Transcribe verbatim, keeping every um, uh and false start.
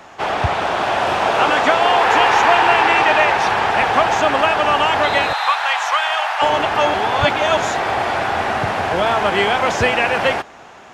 And a goal just when they needed it. It puts them level on aggregate, but they trail on. Oh, else. Well, have you ever seen anything?